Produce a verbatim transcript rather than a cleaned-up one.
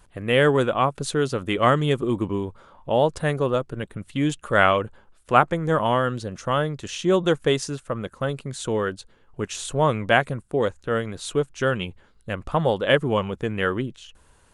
And there were the officers of the army of Ugabu, all tangled up in a confused crowd, flapping their arms and trying to shield their faces from the clanking swords, which swung back and forth during the swift journey and pummeled everyone within their reach.